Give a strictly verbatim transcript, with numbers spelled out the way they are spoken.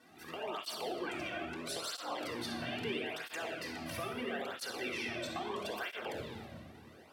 Multiple reviews of titles may be out of date. Phone activations aren't available.